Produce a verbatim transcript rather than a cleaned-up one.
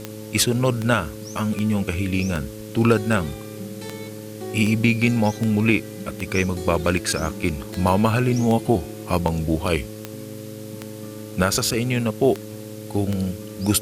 isunod na ang inyong kahilingan tulad ng iibigin mo akong muli at ikay magbabalik sa akin, mamahalin mo ako habang buhay. Nasa sa inyo na po kung